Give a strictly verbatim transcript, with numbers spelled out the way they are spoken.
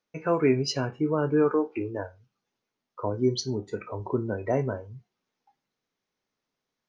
ให้เข้าเรียนวิชาที่ว่าด้วยโรคผิวหนังขอยืมสมุดจดของคุณหน่อยได้ไหม